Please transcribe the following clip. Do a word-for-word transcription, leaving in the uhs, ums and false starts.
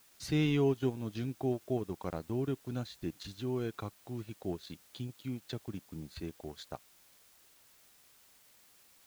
西洋上の巡航高度から動力なしで地上へ滑空飛行し、緊急着陸に成功した。